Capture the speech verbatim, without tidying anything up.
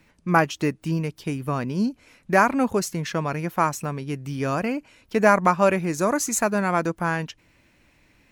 مجدالدین کیوانی در نخستین شماره فصلنامه دیاره که در بهار هزار و سیصد و نود و پنج